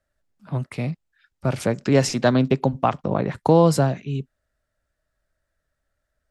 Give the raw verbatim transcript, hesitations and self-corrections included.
Ok, perfecto. Y así también te comparto varias cosas y